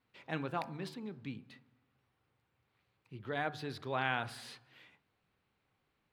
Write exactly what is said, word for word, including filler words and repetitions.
And without missing a beat, he grabs his glass